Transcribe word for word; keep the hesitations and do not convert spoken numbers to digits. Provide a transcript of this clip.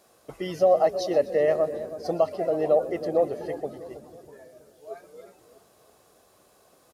Le paysan à qui est la terre s'embarquait d'un élan étonnant de fécondité.